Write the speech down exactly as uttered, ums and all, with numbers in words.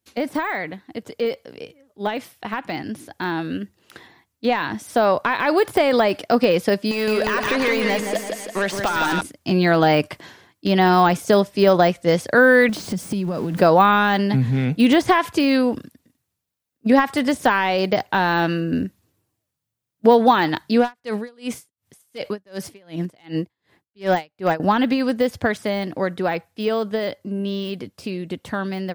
It's hard. It's it, it life happens. Um, yeah. So I, I would say like, okay, so if you, after hearing this response and you're like, you know, I still feel like this urge to see what would go on. Mm-hmm. You just have to, you have to decide, um, well, one, you have to really sit with those feelings and be like, do I want to be with this person, or do I feel the need to determine the